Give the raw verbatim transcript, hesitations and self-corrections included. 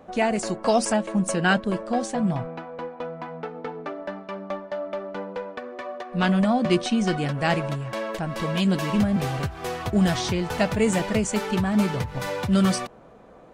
Chiare su cosa ha funzionato e cosa no. Ma non ho deciso di andare via, tantomeno di rimanere. Una scelta presa tre settimane dopo, nonostante